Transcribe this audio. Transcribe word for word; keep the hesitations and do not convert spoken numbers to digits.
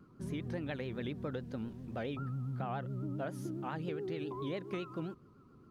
சீற்றங்களை வெளிப்படுத்தும் bike, car, bus ஆகியவற்றில் இயற்கைக்கும்